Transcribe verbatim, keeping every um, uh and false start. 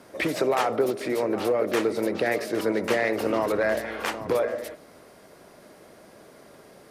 piece of liability on the drug dealers and the gangsters and the gangs and all of that, but